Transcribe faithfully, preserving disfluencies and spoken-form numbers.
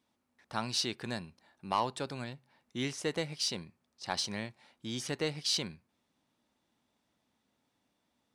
당시 그는 마오쩌둥을 일 세대 핵심, 자신을 이 세대 핵심,